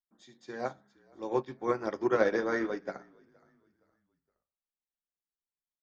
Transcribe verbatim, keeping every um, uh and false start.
Suntsitzea logotipoen ardura ere bai baita.